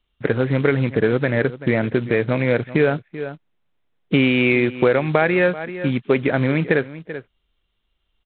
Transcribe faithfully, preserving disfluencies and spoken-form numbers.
empresas siempre les interesa tener estudiantes de esa universidad, y fueron varias, y pues a mí me interesó